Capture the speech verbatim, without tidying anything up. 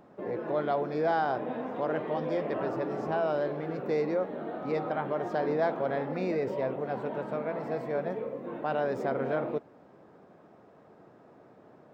eh, con la unidad correspondiente especializada del Ministerio y en transversalidad con el MIDES y algunas otras organizaciones para desarrollar